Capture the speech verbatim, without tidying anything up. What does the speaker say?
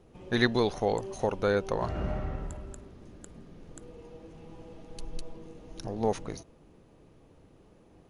Или был хор, хор до этого? Ловкость.